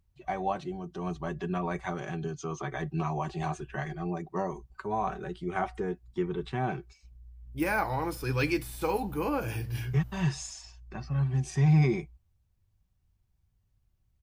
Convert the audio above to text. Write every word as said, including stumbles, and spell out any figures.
I watched Game of Thrones, but I did not like how it ended. So it's like I'm not watching House of Dragon. I'm like, bro, come on, like you have to give it a chance. Yeah, honestly, like it's so good. Yes, that's what I've been saying.